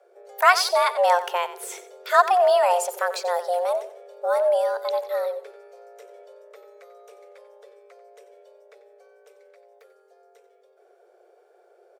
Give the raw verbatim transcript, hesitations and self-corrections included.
FreshNet Meal Kits, helping me raise a functional human, one meal at a time.